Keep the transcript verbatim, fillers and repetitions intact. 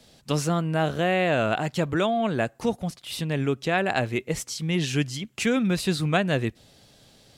Dans un arrêt euh, accablant, la Cour constitutionnelle locale avait estimé jeudi que M. Zouma n'avait